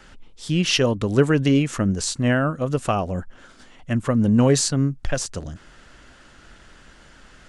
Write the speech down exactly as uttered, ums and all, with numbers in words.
He shall deliver thee from the snare of the fowler, and from the noisome pestilence.